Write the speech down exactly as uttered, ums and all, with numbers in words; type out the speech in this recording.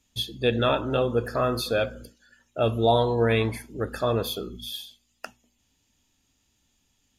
did not know the concept of long-range reconnaissance.